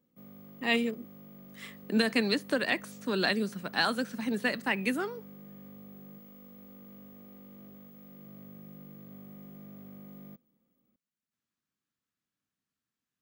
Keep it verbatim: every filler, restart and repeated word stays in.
أيوه. ده كان مستر إكس والّا أنهي سف قصدك سفاح النساء بتاع الجِزم؟